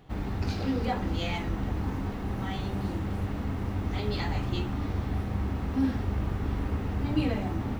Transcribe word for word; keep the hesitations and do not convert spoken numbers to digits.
ทุกอย่างมันแย่ไม่มีไม่มีอะไรที่ไม่มีอะไรอ่ะ